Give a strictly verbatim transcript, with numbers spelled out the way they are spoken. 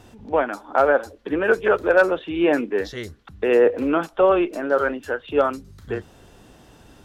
Bueno, a ver, primero quiero aclarar lo siguiente. Sí. Eh, no estoy en la organización de